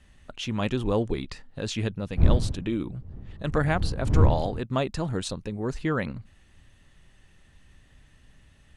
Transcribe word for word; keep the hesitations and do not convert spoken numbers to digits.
But she might as well wait, as she had nothing else to do, and perhaps, after all, it might tell her something worth hearing.